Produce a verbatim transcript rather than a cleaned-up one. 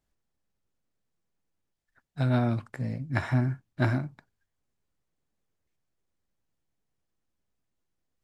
Ah, ok. Ajá, ajá.